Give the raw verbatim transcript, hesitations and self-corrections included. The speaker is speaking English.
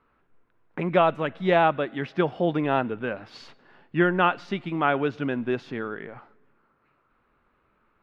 And God's like, yeah, but you're still holding on to this. You're not seeking my wisdom in this area.